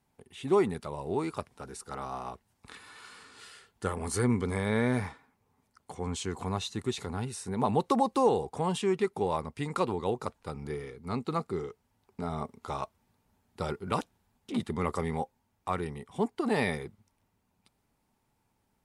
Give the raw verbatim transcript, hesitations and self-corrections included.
ひどいネタは多かったですから、だからもう全部ね今週こなしていくしかないですね。まあもともと今週結構あのピン稼働が多かったんで、なんとなくなんかだラッキーって村上もある意味ほんとね